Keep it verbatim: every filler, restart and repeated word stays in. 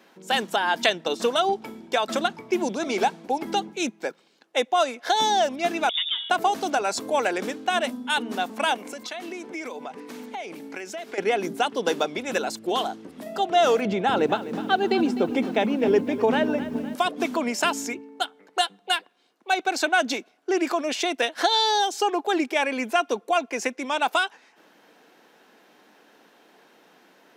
senza accento sulla U, chiocciola tv duemila punto it. E poi ah, mi è arrivata la foto dalla scuola elementare Anna Franz Celli di Roma. È il presepe realizzato dai bambini della scuola. Com'è originale, ma avete visto che carine le pecorelle fatte con i sassi? No, no, no. Ma i personaggi li riconoscete? Ah, sono quelli che ha realizzato qualche settimana fa